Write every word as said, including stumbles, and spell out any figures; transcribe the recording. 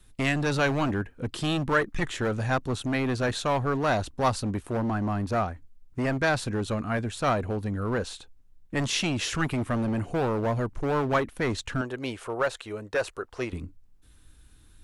and, as I wondered, a keen, bright picture of the hapless maid as I saw her last blossom before my mind's eye, the ambassadors on either side holding her wrist, and she shrinking from them in horror while her poor white face turned to me for rescue and desperate pleading.